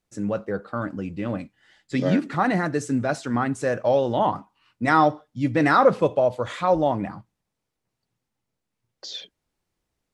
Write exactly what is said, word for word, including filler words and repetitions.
and what they're currently doing. So right. you've kind of had this investor mindset all along. Now, you've been out of football for how long now?